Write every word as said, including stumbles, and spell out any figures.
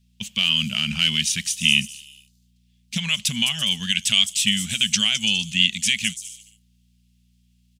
Bound on Highway sixteen. Coming up tomorrow, we're going to talk to Heather Dreivel, the executive